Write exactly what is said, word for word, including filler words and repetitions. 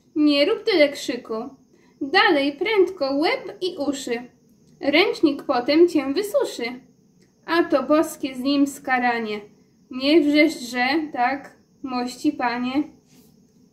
Nie rób tyle krzyku. Dalej prędko łeb i uszy. Ręcznik potem cię wysuszy. A to boskie z nim skaranie. Nie wrzeszcz, że tak, mości panie.